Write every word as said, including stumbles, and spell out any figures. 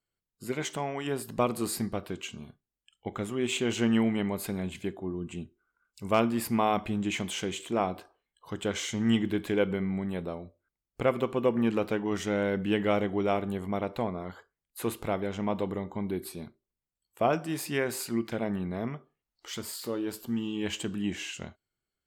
Zresztą jest bardzo sympatycznie. Okazuje się, że nie umiem oceniać wieku ludzi. Valdis ma pięćdziesiąt sześć lat, chociaż nigdy tyle bym mu nie dał. Prawdopodobnie dlatego, że biega regularnie w maratonach, co sprawia, że ma dobrą kondycję. Valdis jest luteraninem, przez co jest mi jeszcze bliższy.